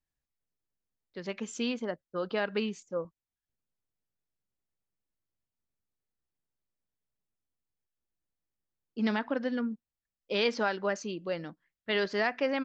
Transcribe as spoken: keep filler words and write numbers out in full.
Yo sé que sí, se la tuvo que haber visto. Y no me acuerdo el nombre. Eso, algo así, bueno. Pero usted sabe que ese